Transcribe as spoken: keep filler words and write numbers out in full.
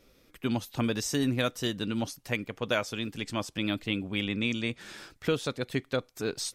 du måste ta medicin hela tiden, du måste tänka på det så det är inte liksom att springa omkring willy-nilly. Plus att jag tyckte att